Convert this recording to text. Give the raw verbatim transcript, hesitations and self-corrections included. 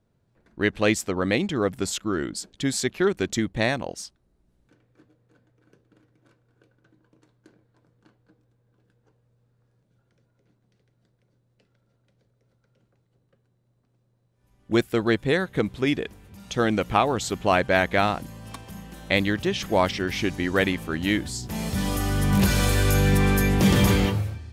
Replace the remainder of the screws to secure the two panels. With the repair completed, turn the power supply back on, and your dishwasher should be ready for use.